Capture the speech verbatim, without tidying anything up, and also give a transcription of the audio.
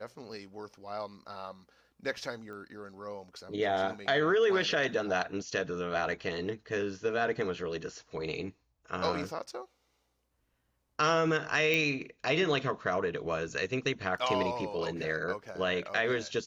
definitely worthwhile um, next time you're you're in Rome. Cause I'm yeah, I really wish I had done that instead of the Vatican, because the Vatican was really disappointing. Uh, oh, you thought so? Um, I I didn't like how crowded it was. I think they packed too oh, many people in okay, there. Okay, like okay. I was just